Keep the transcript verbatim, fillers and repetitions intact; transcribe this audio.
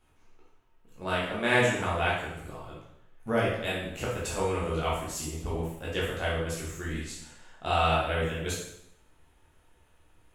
Like, imagine how that could have gone. Right. And kept the tone of those Alfred scenes, but with a different type of Mister Freeze uh, and everything. Just